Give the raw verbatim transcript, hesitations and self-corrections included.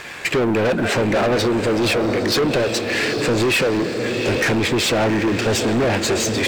Störungen der Rentenform, der Arbeitslosenversicherung, der Gesundheitsversicherung, dann kann ich nicht sagen, die Interessen der Mehrheit setzen sich